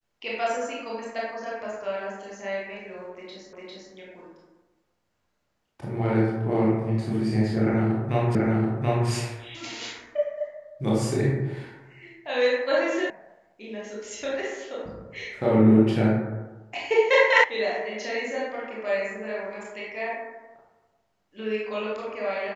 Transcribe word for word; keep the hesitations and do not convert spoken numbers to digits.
¿Qué pasa si comes tacos al pastor a las tres a m y luego te echas sueño oculto? Te mueres por insuficiencia renal. No, renal, no, no sé. No sé. A ver, ¿cuál es el...? Y las opciones son... Jaulucha. Mira, el Charizard porque parece dragón azteca, Ludicolo porque baila